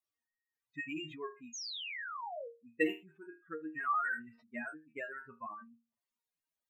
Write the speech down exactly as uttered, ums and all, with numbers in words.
to these your people. We thank you for the privilege and honor it is to gather together as a body